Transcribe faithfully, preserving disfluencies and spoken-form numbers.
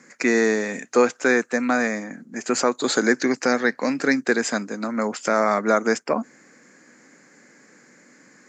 que todo este tema de, de estos autos eléctricos está recontra interesante, ¿no? Me gusta hablar de esto.